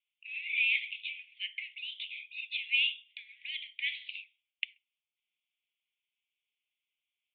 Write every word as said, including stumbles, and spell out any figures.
Muller est une voie publique située dans le de Paris.